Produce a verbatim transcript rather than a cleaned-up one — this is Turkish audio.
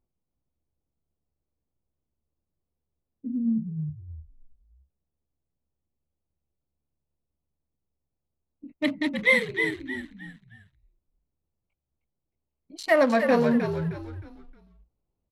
Hımm. İnşallah bakalım.